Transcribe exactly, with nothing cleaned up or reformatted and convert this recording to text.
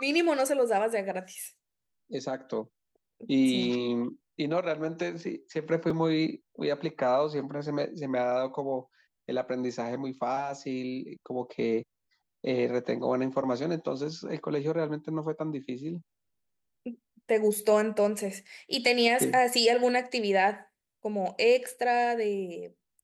Mínimo no se los dabas de gratis. Exacto. Y, sí. y no, realmente sí, siempre fui muy, muy aplicado, siempre se me, se me ha dado como el aprendizaje muy fácil, como que eh, retengo buena información, entonces el colegio realmente no fue tan difícil. ¿Te gustó entonces? ¿Y tenías Sí. así alguna actividad como extra de